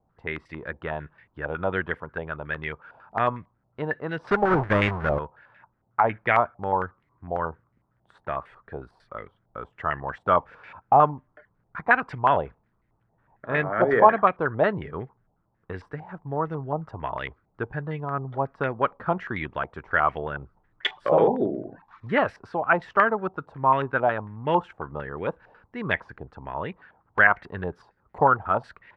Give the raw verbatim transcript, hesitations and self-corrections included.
tasty. Again, yet another different thing on the menu. Um, in, in a similar vein, though, I got more more stuff because I was, I was trying more stuff. Um, I got a tamale. And uh, what's yeah. fun about their menu is they have more than one tamale, depending on what uh, what country you'd like to travel in. So, oh. Yes, so I started with the tamale that I am most familiar with, the Mexican tamale, wrapped in its corn husk